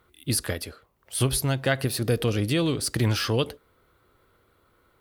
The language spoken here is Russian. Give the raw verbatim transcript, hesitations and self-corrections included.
искать их. Собственно, как я всегда тоже и делаю, скриншот